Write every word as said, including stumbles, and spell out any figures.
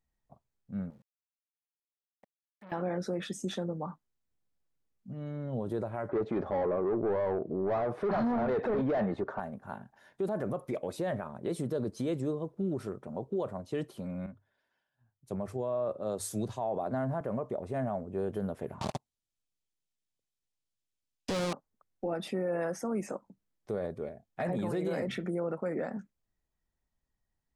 嗯两个人所以是牺牲的吗？嗯，我觉得还是别剧透了。如果我非常强烈推荐你去看一看，就它整个表现上，也许这个结局和故事整个过程其实挺怎么说呃俗套吧，但是它整个表现上，我觉得真的非常好。我我去搜一搜，对对，哎，你最近 H B O 的会员。